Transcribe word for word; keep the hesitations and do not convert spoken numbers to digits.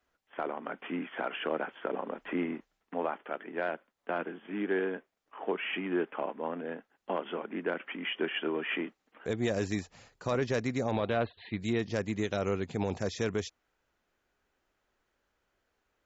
سلامتی، سرشار از سلامتی، موفقیت در زیر خورشید تابان آزادی در پیش داشته باشید. ببی عزیز، کار جدیدی آماده است، سی دی جدیدی قراره که منتشر بشه.